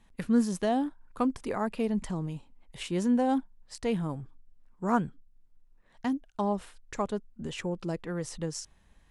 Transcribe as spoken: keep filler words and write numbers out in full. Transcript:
If Liz is there, come to the arcade and tell me. If she isn't there, stay home. Run!" And off trotted the short-legged Aristides.